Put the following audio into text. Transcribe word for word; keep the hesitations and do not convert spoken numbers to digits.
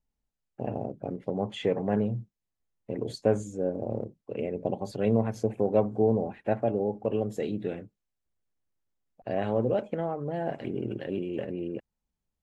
آه، كان في ماتش رومانيا. الأستاذ آه، يعني كانوا خسرانين واحد صفر وجاب جون واحتفل وهو الكورة لمسة إيده يعني. آه، هو دلوقتي نوعا ما ال ال ال